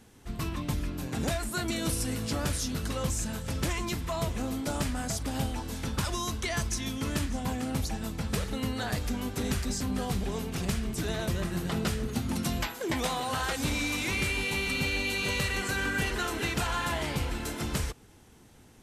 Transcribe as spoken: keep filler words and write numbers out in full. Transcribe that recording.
As the music drives you closer and you fall under my spell, I will get you in my arms now. But the night can take, 'cause no one can tell. All I need